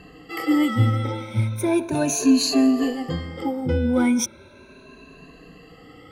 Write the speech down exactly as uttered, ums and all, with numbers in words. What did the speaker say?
可以再多牺牲也不惋惜。